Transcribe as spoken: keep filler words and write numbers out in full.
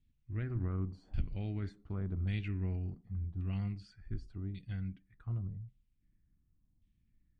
Railroads have always played a major role in Durand's history and economy.